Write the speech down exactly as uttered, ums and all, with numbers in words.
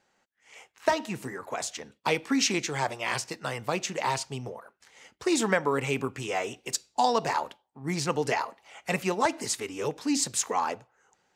Thank you for your question. I appreciate your having asked it, and I invite you to ask me more. Please remember at Haber P A, it's all about reasonable doubt. And if you like this video, please subscribe.